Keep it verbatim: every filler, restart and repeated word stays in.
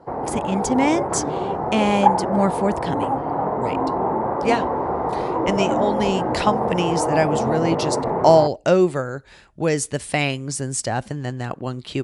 It's intimate and more forthcoming. Right. Yeah. And the only companies that I was really just all over was the Fangs and stuff. And then that one